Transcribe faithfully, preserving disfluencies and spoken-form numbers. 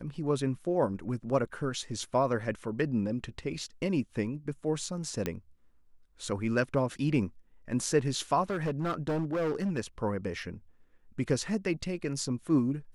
he was informed with what a curse his father had forbidden them to taste anything before sunsetting. So he left off eating, and said his father had not done well in this prohibition, because had they taken some food,